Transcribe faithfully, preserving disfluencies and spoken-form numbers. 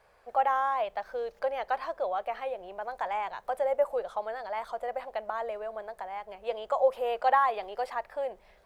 ก็ได้แต่คือก็เนี่ยก็ถ้าเกิดว่าแกให้อย่างนี้มาตั้งแต่แรกอ่ะก็จะได้ไปคุยกับเขามาตั้งแต่แรกเขาจะได้ไปทำกันบ้านเลเวลมันตั้งแต่แรกไงอย่างนี้ก็โอเคก็ได้อย่างนี้ก็ชัดขึ้น